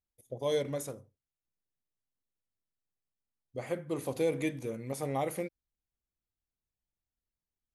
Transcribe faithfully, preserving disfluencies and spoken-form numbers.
فطاير مثلا. بحب الفطاير جدا، مثلا عارف انت.